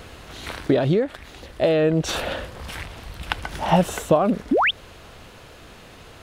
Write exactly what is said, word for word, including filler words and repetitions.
we are here and have fun.